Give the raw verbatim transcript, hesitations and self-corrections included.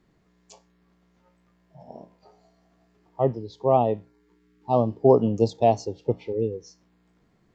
uh, hard to describe how important this passage of Scripture is.